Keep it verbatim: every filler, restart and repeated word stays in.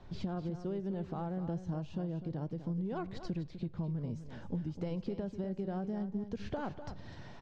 Ich habe soeben erfahren, dass Harsha ja gerade von New York zurückgekommen ist. Und ich denke, das wäre gerade ein guter Start.